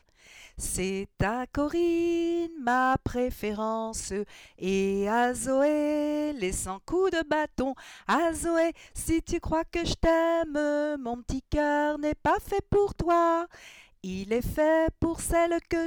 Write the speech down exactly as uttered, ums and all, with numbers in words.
C'est à Corinne ma préférence, et à Zoé les cent coups de bâton. À Zoé, si tu crois que je t'aime, mon petit cœur n'est pas fait pour toi, il est fait pour celle que